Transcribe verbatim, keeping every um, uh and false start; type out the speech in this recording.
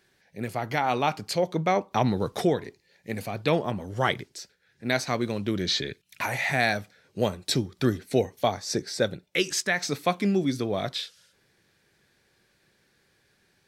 And if I got a lot to talk about, I'm going to record it. And if I don't, I'm going to write it. And that's how we're going to do this shit. I have one, two, three, four, five, six, seven, eight stacks of fucking movies to watch.